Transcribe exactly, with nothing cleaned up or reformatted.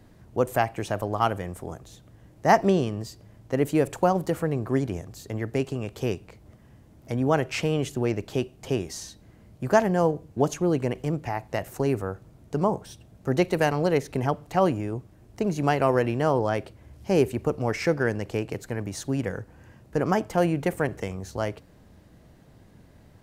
what factors have a lot of influence. That means that if you have twelve different ingredients and you're baking a cake and you want to change the way the cake tastes, you've got to know what's really going to impact that flavor the most. Predictive analytics can help tell you things you might already know, like, hey, if you put more sugar in the cake, it's going to be sweeter. But it might tell you different things, like